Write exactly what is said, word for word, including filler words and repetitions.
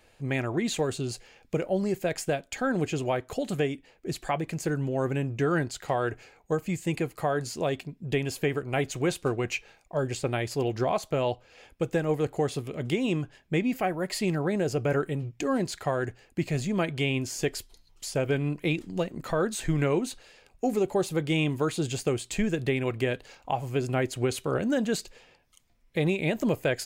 mana resources, but it only affects that turn, which is why Cultivate is probably considered more of an endurance card. Or if you think of cards like Dana's favorite Night's Whisper, which are just a nice little draw spell, but then over the course of a game, maybe Phyrexian Arena is a better endurance card because you might gain six, seven, eight cards, who knows, over the course of a game versus just those two that Dana would get off of his Night's Whisper. And then just any Anthem effects,